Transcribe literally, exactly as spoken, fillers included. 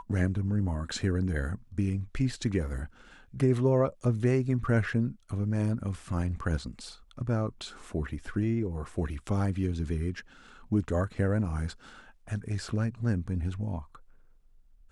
random remarks here and there, being pieced together, gave Laura a vague impression of a man of fine presence, about forty-three or forty-five years of age, with dark hair and eyes, and a slight limp in his walk.